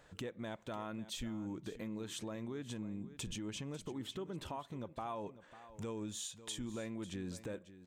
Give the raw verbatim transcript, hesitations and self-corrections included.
get mapped on to the English language and to Jewish English, but we've still been talking about those two languages that